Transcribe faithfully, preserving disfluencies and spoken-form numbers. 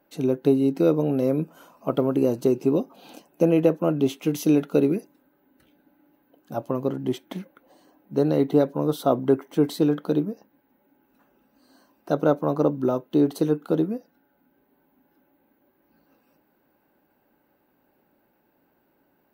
select हो जाइथिबो एवं name automatic आ जाइथिबो then एठी आपण डिस्ट्रिक्ट सिलेक्ट करिवे आपनकर डिस्ट्रिक्ट देन एठी आपनकर सब डिस्ट्रिक्ट सिलेक्ट करिवे तापर आपनकर ब्लॉक टिकेट सिलेक्ट करिवे